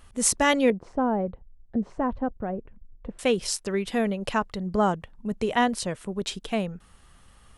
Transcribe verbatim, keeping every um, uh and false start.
The Spaniard sighed and sat upright to face the returning Captain Blood with the answer for which he came.